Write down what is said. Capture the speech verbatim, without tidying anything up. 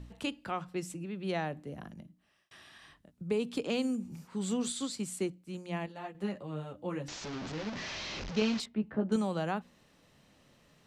Erkek kahvesi gibi bir yerdi yani. Belki en huzursuz hissettiğim yerlerde orasıydı. Genç bir kadın olarak